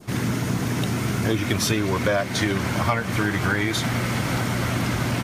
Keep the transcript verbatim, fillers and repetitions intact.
As you can see, we're back to one hundred three degrees.